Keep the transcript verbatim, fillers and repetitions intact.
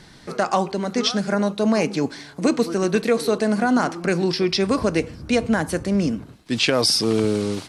та автоматичних гранатометів. Випустили до трьох сотень гранат, приглушуючи виходи п'ятнадцяти мін. Під час